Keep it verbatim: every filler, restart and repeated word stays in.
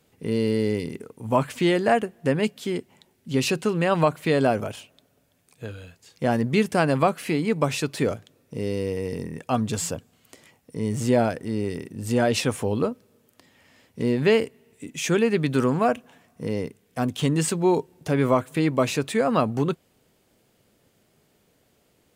E, vakfiyeler demek ki yaşatılmayan vakfiyeler var. Evet. Yani bir tane vakfiyeyi başlatıyor e, amcası e, Ziya e, Ziya Eşrefoğlu e, ve şöyle de bir durum var. E, yani kendisi bu tabii vakfiyeyi başlatıyor ama bunu